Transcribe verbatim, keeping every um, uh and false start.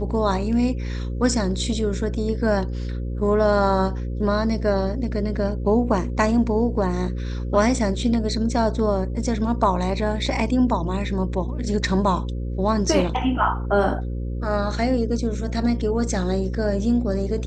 不够啊，因为我想去，就是说第一个，除了什么那个那个那个博物馆，大英博物馆，我还想去那个什么叫做那叫什么堡来着？是爱丁堡吗？还是什么堡？这个城堡我忘记对，了。爱丁堡，呃，嗯，还有一个就是说，他们给我讲了一个英国的一个